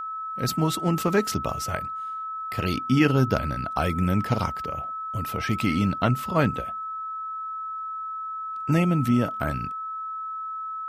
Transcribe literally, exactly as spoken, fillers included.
Es muss unverwechselbar sein. Kreiere deinen eigenen Charakter und verschicke ihn an Freunde. Nehmen wir ein